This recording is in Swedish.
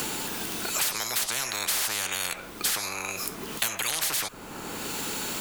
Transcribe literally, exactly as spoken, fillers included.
Alltså man måste ändå se det som en bra säsong.